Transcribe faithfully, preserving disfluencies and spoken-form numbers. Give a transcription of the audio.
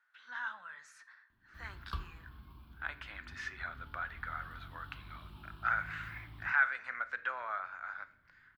Flowers. Thank you. I came to see how the bodyguard was working. Uh, having him at the door. Uh,